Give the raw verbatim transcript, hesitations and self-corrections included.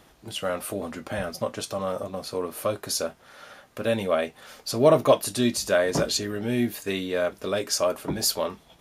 it's around four hundred pounds, not just on a, on a sort of focuser. But anyway, so what I've got to do today is actually remove the uh, the Lakeside from this one,